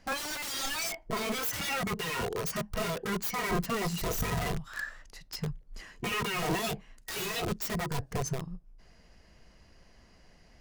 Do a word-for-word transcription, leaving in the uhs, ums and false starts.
오늘 사연도 사팔 오칠을 청해주셨어요. 좋죠. 이거는 개인 우체국 앞에서